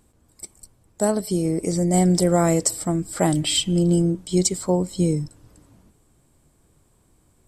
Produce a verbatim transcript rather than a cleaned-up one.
Bellevue is a name derived from French meaning "beautiful view".